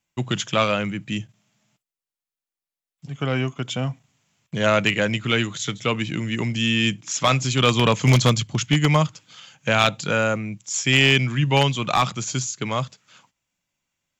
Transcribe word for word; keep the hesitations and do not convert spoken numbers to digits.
Jokic, klarer M V P. Nikola Jokic, ja. Ja, Digga, Nikola Jokic hat, glaube ich, irgendwie um die zwanzig oder so oder fünfundzwanzig pro Spiel gemacht. Er hat ähm, zehn Rebounds und acht Assists gemacht.